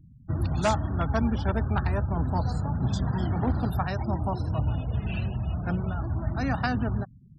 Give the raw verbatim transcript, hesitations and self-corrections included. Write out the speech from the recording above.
لا ده كان بيشاركنا حياتنا الخاصة، مش بيدخل في حياتنا الخاصة، كان أي حاجة